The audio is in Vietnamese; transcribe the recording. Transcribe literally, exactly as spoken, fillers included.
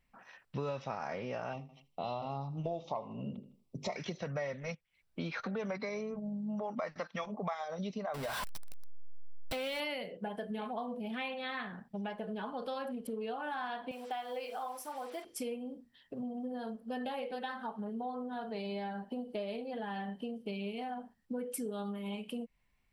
vừa phải ờ, ờ, mô phỏng chạy trên phần mềm ấy, thì không biết mấy cái môn bài tập nhóm của bà nó như thế nào nhỉ? Ê, bài tập nhóm của ông thấy hay nha. Còn bài tập nhóm của tôi thì chủ yếu là tìm tài liệu xong rồi thuyết trình. Ừm, Gần đây tôi đang học mấy môn ờ, về ờ, kinh tế như là kinh tế ờ, môi trường này, kinh